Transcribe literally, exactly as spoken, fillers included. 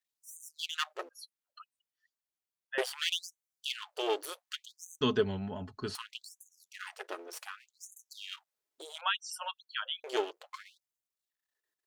気になったんですよ。で、ヒマラヤ好きのと、ずっとテキストでも、まあ、僕、そのテキスト好きで入ってたんですけど、いまいちその時は林業とか